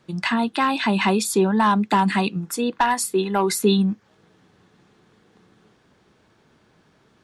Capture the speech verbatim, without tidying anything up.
元泰街係喺小欖，但係唔知巴士路線